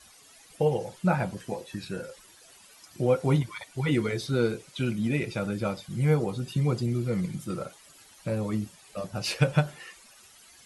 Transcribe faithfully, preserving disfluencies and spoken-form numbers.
哦，那还不错。其实我我以为我以为是就是离得也相对较近，因为我是听过京都这个名字的，但是我一直不知道它是